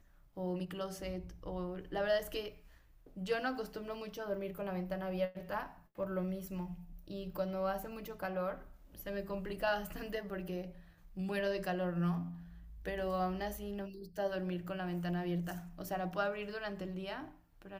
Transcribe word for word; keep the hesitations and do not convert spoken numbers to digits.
o mi closet, o la verdad es que yo no acostumbro mucho a dormir con la ventana abierta por lo mismo. Y cuando hace mucho calor se me complica bastante porque muero de calor, ¿no? Pero aún así no me gusta dormir con la ventana abierta. O sea, la puedo abrir durante el día, pero